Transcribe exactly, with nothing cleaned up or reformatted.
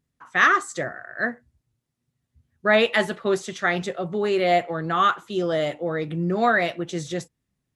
faster, right? As opposed to trying to avoid it or not feel it or ignore it, which is just